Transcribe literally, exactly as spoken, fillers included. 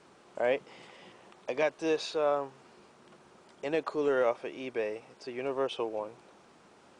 Alright, I got this um, intercooler off of eBay. It's a universal one.